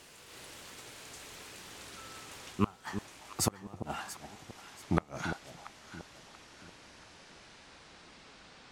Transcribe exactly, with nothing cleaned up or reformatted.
まあそれもあるな。だが